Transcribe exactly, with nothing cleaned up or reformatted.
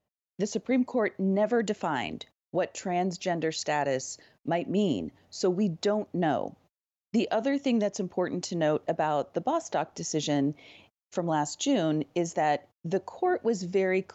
The Supreme Court never defined what transgender status might mean, so we don't know. The other thing that's important to note about the Bostock decision from last June is that the court was very